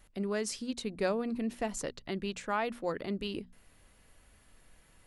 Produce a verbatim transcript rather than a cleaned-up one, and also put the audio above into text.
And was he to go and confess it, and be tried for it, and be